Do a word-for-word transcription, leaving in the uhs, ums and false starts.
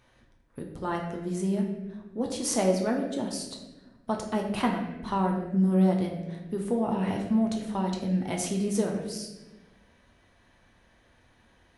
replied the vizier. What you say is very just, but I cannot pardon Noureddin before I have mortified him as he deserves.